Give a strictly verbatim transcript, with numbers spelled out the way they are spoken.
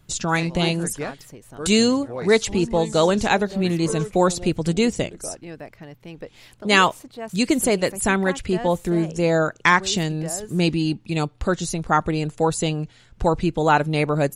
destroying things. Do rich people go into other communities and force people to do things? You know, that kind of thing. But, but now, you can say that some rich people, through their actions, maybe, you know, purchasing property and forcing poor people out of neighborhoods,